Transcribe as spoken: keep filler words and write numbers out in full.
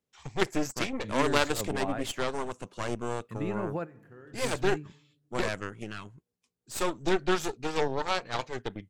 with his team. Or Levis can maybe be struggling with the playbook. And or, do you know what encourages yeah, me? Whatever, you know. So there, there's a, there's a lot out there that we